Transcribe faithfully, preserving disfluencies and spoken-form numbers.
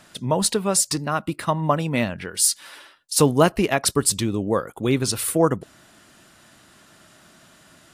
Most of us did not become money managers. So let the experts do the work. Wave is affordable.